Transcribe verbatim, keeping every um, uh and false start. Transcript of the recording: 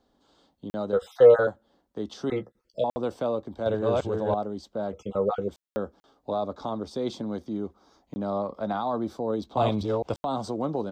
You know, they're fair. They treat all their fellow competitors with a lot of respect. You know, Roger Federer will have a conversation with you, you know, an hour before he's playing the finals of Wimbledon.